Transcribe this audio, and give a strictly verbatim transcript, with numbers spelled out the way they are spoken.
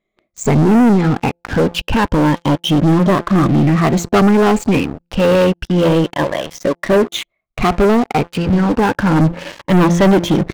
Send me an email at coach capella at gmail dot com. You know how to spell my last name, K A P A L A. So coach capella at gmail dot com, and I'll send it to you.